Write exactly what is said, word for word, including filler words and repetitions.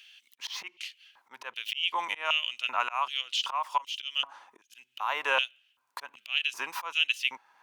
Schick mit der Bewegung eher und dann Alario als Strafraumstürmer sind beide, könnten beide sinnvoll sein. Deswegen